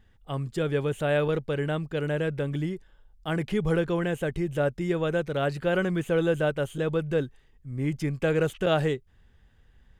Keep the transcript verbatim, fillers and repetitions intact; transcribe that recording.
आमच्या व्यवसायावर परिणाम करणाऱ्या दंगली आणखी भडकवण्यासाठी जातीयवादात राजकारण मिसळलं जात असल्याबद्दल मी चिंताग्रस्त आहे.